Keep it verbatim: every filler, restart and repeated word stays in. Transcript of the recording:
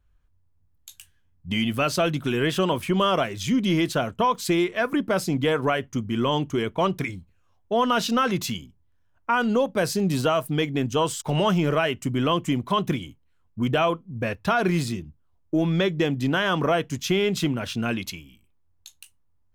The Universal Declaration of Human Rights (U D H R) talks say every person get right to belong to a country or nationality, and no person deserve make them just comot him right to belong to him country without better reason or make them deny him right to change him nationality.